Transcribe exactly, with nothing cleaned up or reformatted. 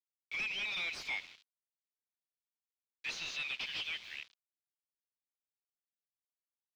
This is in the trajectory.